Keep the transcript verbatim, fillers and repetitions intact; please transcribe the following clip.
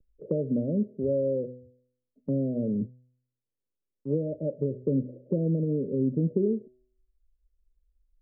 twelve months where um, where uh, there's been so many agencies